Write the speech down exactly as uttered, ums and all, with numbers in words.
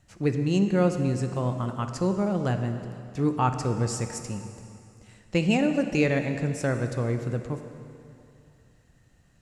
with Mean Girls Musical on October eleventh through October sixteenth. The Hanover Theater and Conservatory for the Pro